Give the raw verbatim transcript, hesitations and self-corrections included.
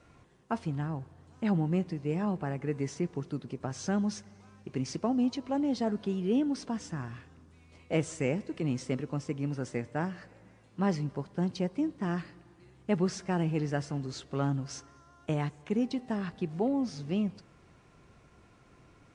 Afinal, é o momento ideal para agradecer por tudo que passamos e principalmente planejar o que iremos passar. É certo que nem sempre conseguimos acertar, mas o importante é tentar, é buscar a realização dos planos, é acreditar que bons ventos